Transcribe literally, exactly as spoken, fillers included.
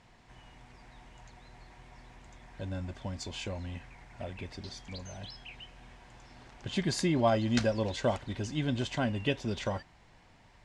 And then the points will show me how to get to this little guy. But you can see why you need that little truck, because even just trying to get to the truck